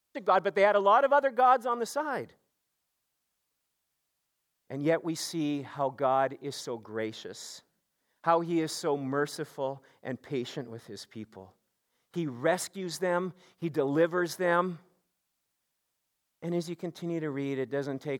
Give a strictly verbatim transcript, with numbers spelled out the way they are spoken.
God, but they had a lot of other gods on the side. And yet we see how God is so gracious, how he is so merciful and patient with his people. He rescues them, he delivers them. And as you continue to read, it doesn't take